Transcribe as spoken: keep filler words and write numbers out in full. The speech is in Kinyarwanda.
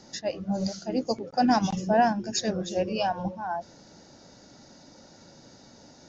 imodoka ariko kuko nta mafaranga shebuja yari yamuhaye